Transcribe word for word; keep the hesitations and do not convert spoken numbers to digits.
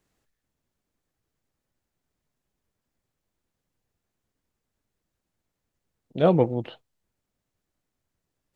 Ja, aber gut.